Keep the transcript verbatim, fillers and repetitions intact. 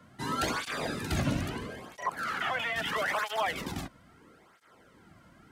Friendly escort on the way.